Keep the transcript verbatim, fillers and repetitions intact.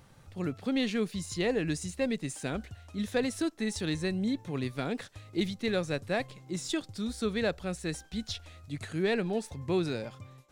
Pour le premier jeu officiel, le système était simple, il fallait sauter sur les ennemis pour les vaincre, éviter leurs attaques et surtout sauver la princesse Peach du cruel monstre Bowser.